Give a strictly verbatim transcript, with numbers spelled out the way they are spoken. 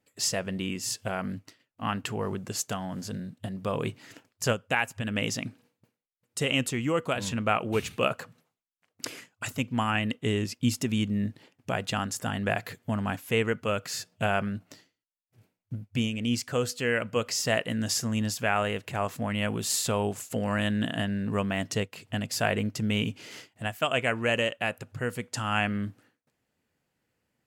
seventies um, on tour with the Stones and, and Bowie. So that's been amazing. To answer your question mm. about which book, I think mine is East of Eden by John Steinbeck, one of my favorite books. Um, being an East Coaster, a book set in the Salinas Valley of California was so foreign and romantic and exciting to me. And I felt like I read it at the perfect time